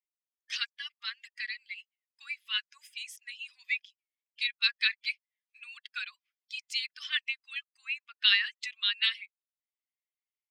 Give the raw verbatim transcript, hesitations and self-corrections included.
ਖਾਤਾ ਬੰਦ ਕਰਨ ਲਈ ਕੋਈ ਵਾਧੂ ਫੀਸ ਨਹੀਂ ਹੋਵੇਗੀ। ਕਿਰਪਾ ਕਰਕੇ ਨੋਟ ਕਰੋ ਕਿ ਜੇ ਤੁਹਾਡੇ ਕੋਲ ਕੋਈ ਬਕਾਇਆ ਜੁਰਮਾਨਾ ਹੈ।